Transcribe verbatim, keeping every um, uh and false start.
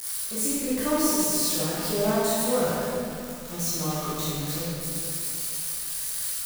Is it because it's a strike you're out of work? Asked Margaret gently.